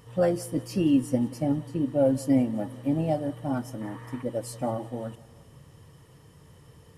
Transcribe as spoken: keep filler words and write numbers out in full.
Place the T's in Tim Tebow's name with any other consonant to get a Star Wars.